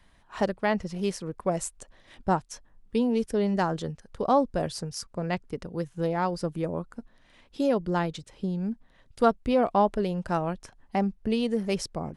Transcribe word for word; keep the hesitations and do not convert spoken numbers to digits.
had granted his request, but, being little indulgent to all persons connected with the House of York, he obliged him to appear openly in court and plead his part.